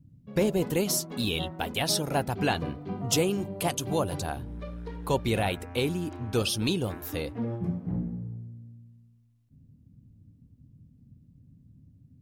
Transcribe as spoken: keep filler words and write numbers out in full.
P B tres y el payaso Rataplan, Jane Cadwallader. Copyright Eli dos mil once.